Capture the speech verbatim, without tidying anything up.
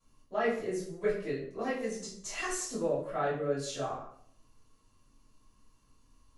Life is wicked. Life is detestable, cried Rose Shaw.